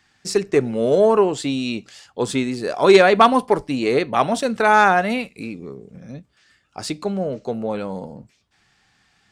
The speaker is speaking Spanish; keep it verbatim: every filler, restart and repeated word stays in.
es el temor, o si, o si dice, oye, ahí vamos por ti, ¿eh? Vamos a entrar, ¿eh? Y, ¿eh? Así como, como, lo,